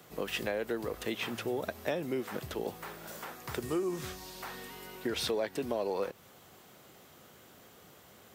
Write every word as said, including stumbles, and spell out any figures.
motion editor, rotation tool, and movement tool to move your selected model